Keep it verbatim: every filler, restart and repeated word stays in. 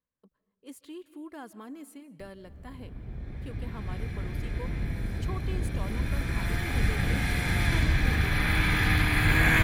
street food آزمانے سے ڈر لگتا ہے کیونکہ ہمارے پڑوسی کو چھوٹے اسٹالوں پر کھانے کی وجہ سے